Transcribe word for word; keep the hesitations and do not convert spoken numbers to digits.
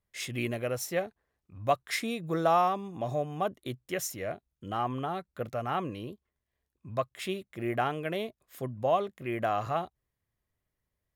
श्रीनगरस्य बक्षीग़ुलाम्मोहम्मद् इत्यस्य नाम्ना कृतनाम्नि बक्षीक्रीडाङ्गणे फुट्बाल्क्रीडाः